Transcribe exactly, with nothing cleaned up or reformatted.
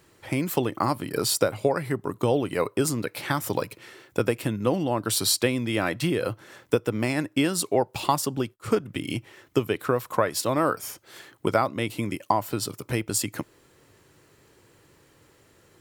painfully obvious that Jorge Bergoglio isn't a Catholic, that they can no longer sustain the idea that the man is or possibly could be the vicar of Christ on earth, without making the office of the papacy com-